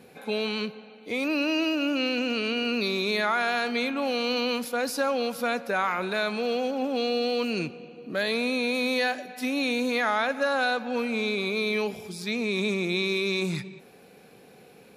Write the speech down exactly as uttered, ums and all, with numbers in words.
إني عامل فسوف تعلمون من يأتيه عذاب يخزيه